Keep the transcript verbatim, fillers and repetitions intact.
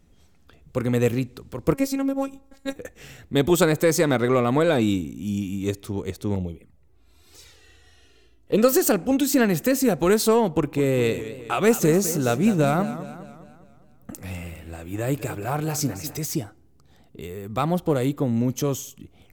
Porque me derrito. ¿Por, ¿por qué si no me voy? Me puso anestesia, me arregló la muela y, y, y estuvo, estuvo muy bien. Entonces, al punto y sin anestesia, por eso, porque a veces la vida, eh, la vida hay que hablarla sin anestesia. Eh, vamos por ahí con muchos